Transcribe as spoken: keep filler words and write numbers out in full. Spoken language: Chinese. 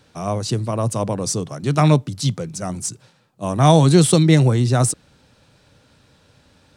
然后先发到早报的社团，就当做笔记本这样子哦。然后我就顺便回一下。